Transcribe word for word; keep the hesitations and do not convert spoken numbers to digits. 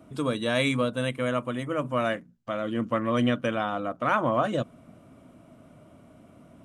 Tú ves, ya ahí vas a tener que ver la película para, para, para no dañarte la, la trama, vaya.